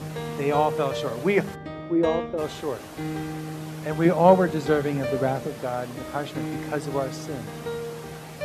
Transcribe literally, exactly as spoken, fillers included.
They all fell short. We, we all fell short. And we all were deserving of the wrath of God and the punishment because of our sin.